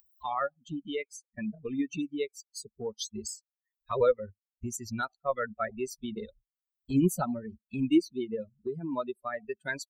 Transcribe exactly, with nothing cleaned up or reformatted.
R G D X and W G D X supports this. However, this is not covered by this video. In summary, in this video, we have modified the transport